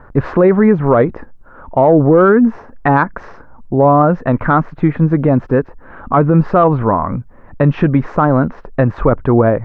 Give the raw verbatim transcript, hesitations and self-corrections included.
If slavery is right, all words, acts, laws, and constitutions against it are themselves wrong, and should be silenced and swept away.